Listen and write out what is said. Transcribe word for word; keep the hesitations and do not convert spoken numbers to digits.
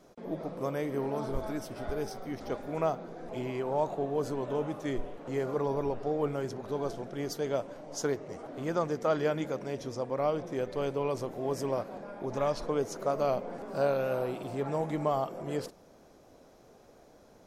Ukupno negdje uloženo trideset do četrdeset tisuća kuna i ovako vozilo dobiti je vrlo, vrlo povoljno i zbog toga smo prije svega sretni. Jedan detalj ja nikad neću zaboraviti, a to je dolazak vozila u Draškovec kada e, je mnogima mjesto